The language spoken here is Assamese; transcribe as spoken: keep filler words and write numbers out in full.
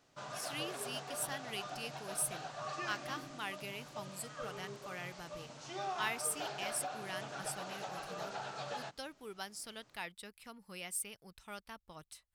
শ্ৰী জি কিষাণ ৰেড্ডীয়ে কৈছিল, আকাশমাৰ্গেৰে সংযোগ প্ৰদান কৰাৰ বাবে আৰ চি এছ উড়ান আঁচনিৰ অধীনত উত্তৰ পূৰ্বাঞ্চলত কাৰ্যক্ষম হৈ আছে ওঠৰটা পথ।